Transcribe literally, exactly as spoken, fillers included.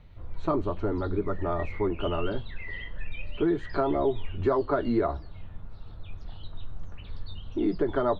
sam zacząłem nagrywać na swoim kanale. To jest kanał Działka i ja. I ten kanał